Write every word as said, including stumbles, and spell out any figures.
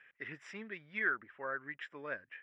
It had seemed a year before I'd reached the ledge.